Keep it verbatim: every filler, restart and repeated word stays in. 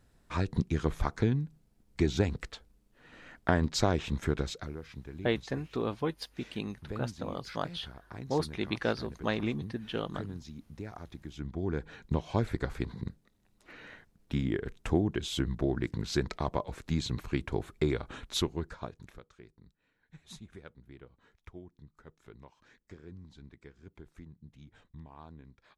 halten ihre Fackeln gesenkt. Ein Zeichen für das erlöschende Leben. I tend to avoid speaking to customers much, mostly because of my limited German. Können Sie derartige Symbole noch häufiger finden. Die Todessymboliken sind aber auf diesem Friedhof eher zurückhaltend vertreten. Sie werden weder Totenköpfe noch grinsende Gerippe finden, die mahnend